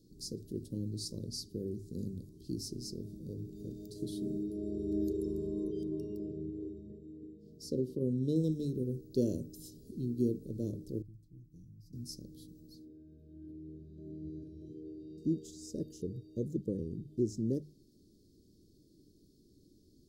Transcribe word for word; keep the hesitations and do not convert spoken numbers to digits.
except you're trying to slice very thin pieces of, of, of tissue. So for a millimeter depth, you get about thirty-three thousand sections. Each section of the brain is next